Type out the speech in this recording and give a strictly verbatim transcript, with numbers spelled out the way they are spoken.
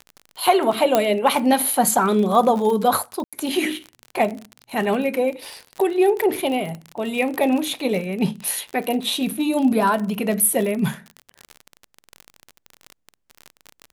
حلوة حلوة، يعني الواحد نفس عن غضبه وضغطه كتير. كان يعني اقول لك ايه، كل يوم كان خناقة، كل يوم كان مشكلة يعني. ما كانش في يوم بيعدي كده بالسلامة.